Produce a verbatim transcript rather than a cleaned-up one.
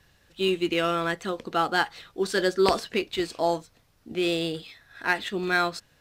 review video and I talk about that. Also there's lots of pictures of the actual mouse